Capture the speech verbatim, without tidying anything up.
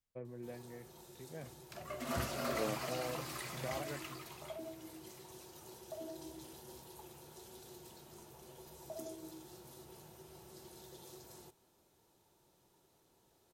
पर मिल जाएंगे, ठीक है। और चार घंटे